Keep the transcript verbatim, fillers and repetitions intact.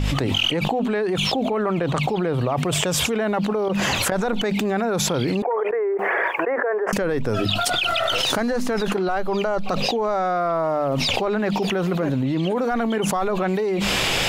ఉంటాయి, ఎక్కువ ప్లేస్ ఎక్కువ కోళ్ళు ఉంటాయి తక్కువ ప్లేస్లో, అప్పుడు స్ట్రెస్ ఫీల్ అయినప్పుడు ఫెదర్ పెకింగ్ అనేది వస్తుంది. ఇంకొకటి డీకంజెస్టెడ్ అవుతుంది. కంజెస్టెడ్ లేకుండా తక్కువ కోళ్ళని ఎక్కువ ప్లేస్లో పెంచండి. ఈ మూడు కనుక మీరు ఫాలో కండి,